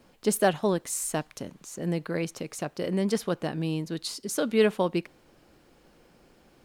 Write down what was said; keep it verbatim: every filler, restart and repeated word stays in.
just that whole acceptance and the grace to accept it. And then just what that means, which is so beautiful because